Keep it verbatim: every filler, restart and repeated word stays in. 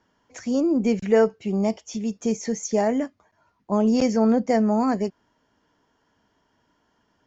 Catherine développe une activité sociale en liaison notamment avec